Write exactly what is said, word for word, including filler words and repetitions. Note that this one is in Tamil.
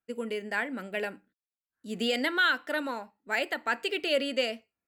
கொண்டிருந்தாள் மங்களம். இது என்னம்மா அக்கிரமம்? வயத்தை பத்திக்கிட்டு எரியுதே.